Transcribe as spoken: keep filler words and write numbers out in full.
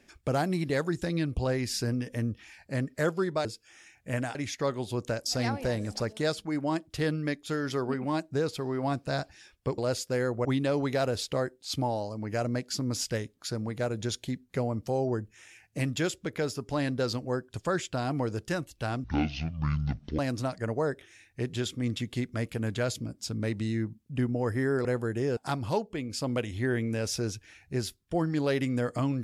But I need everything in place, and and and everybody and everybody struggles with that same oh, thing. Yes. It's like, yes, we want ten mixers, or we want this, or we want that, but less there. We know we got to start small, and we got to make some mistakes, and we got to just keep going forward. And just because the plan doesn't work the first time or the tenth time doesn't mean the plan's not going to work. It just means you keep making adjustments, and maybe you do more here, or whatever it is. I'm hoping somebody hearing this is is formulating their own